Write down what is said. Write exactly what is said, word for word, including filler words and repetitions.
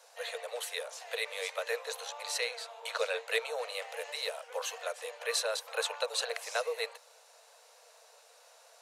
Región de Murcia, Premio y Patentes dos mil seis. Y con el Premio Uniemprendía por su plan de empresas, resultado seleccionado de...